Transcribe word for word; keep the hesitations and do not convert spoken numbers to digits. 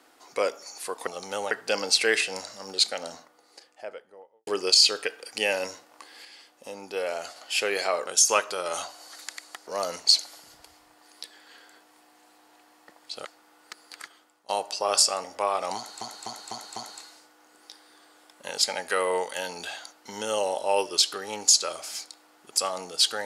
But for the milling demonstration, I'm just going to have it go over this circuit again and uh, show you how I select uh, runs. So all plus on the bottom, and it's going to go and mill all this green stuff that's on the screen.